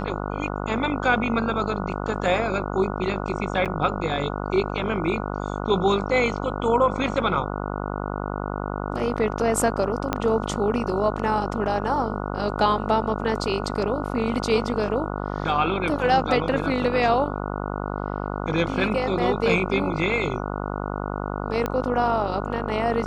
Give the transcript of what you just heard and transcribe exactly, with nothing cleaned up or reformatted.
एक एमएम का भी मतलब अगर दिक्कत है, अगर कोई पिलर किसी साइड भाग गया है एक एमएम भी, तो बोलते हैं इसको तोड़ो फिर से बनाओ। नहीं, फिर तो ऐसा करो, तुम जॉब छोड़ ही दो अपना, थोड़ा ना अ, काम वाम अपना चेंज करो, फील्ड चेंज करो, डालो थोड़ा रेफरेंस, डालो बेटर मेरा फील्ड थोड़ा में सा, आओ। ठीक रेफरेंस है, तो दो मैं कहीं देखती पे हूँ, मुझे। मेरे को थोड़ा अपना नया